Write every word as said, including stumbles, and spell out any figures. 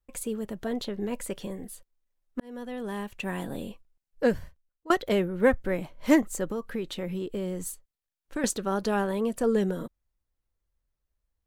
taxi with a bunch of Mexicans. My mother laughed dryly. Ugh, what a reprehensible creature he is. First of all, darling, it's a limo.